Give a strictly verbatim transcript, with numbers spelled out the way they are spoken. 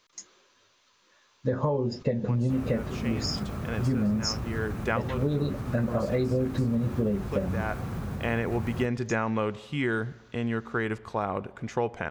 The host can communicate with humans at will and are able to manipulate them. That, and it will begin to download here in your Creative Cloud control panel.